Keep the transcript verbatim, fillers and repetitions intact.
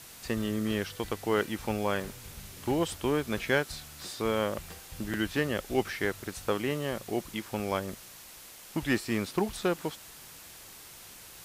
не имея, что такое ай эф онлайн, то стоит начать с бюллетеня «Общее представление об ай эф онлайн». Тут есть и инструкция по